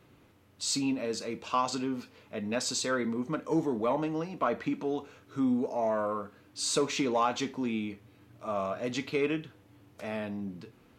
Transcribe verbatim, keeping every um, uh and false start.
seen as a positive and necessary movement overwhelmingly by people who are sociologically uh, educated and